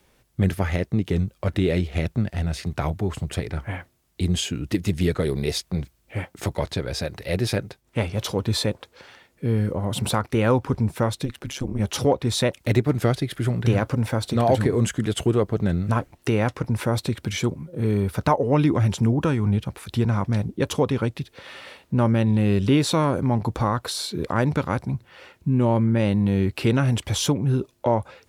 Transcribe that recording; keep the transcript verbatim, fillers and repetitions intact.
men for hatten igen, og det er i hatten, at han har sine dagbogsnotater ja. indsyet. Det, det virker jo næsten ja. for godt til at være sandt. Er det sandt? Ja, jeg tror, det er sandt. Øh, og som sagt, det er jo på den første ekspedition, men jeg tror, det er sandt. Er det på den første ekspedition? Det, det er på den første ekspedition. Nå, okay, undskyld, jeg troede, det var på den anden. Nej, det er på den første ekspedition, øh, for der overlever hans noter jo netop, fordi han har dem af. Jeg tror, det er rigtigt. Når man øh, læser Mungo Parks øh, egen beretning, når man øh, kender hans personlighed og